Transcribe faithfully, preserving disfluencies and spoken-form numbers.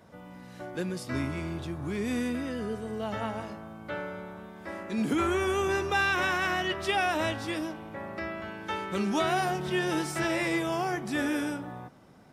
They mislead you with a lie. And who am I to judge you on what you say or do?